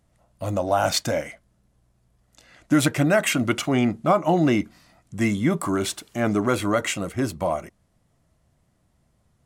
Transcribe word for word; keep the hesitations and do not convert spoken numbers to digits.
on the last day. There's a connection between not only the Eucharist and the resurrection of his body.